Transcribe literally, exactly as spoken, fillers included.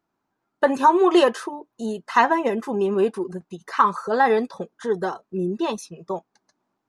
本条目列出以台湾原住民为主的抵抗荷兰人统治的民变行动。